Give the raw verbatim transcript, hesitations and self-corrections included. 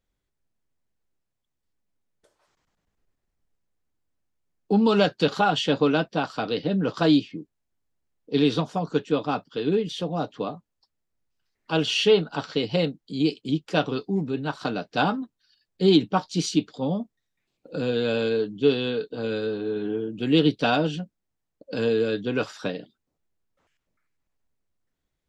Umolatucha asher holata acharehem lecha yihiu. Et les enfants que tu auras après eux, ils seront à toi. Al shem achehem yikareu benachalatam, et ils participeront euh, de, euh, de l'héritage euh, de leurs frères.